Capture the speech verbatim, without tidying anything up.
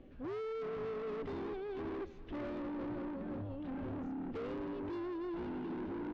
Sweetest dreams, baby,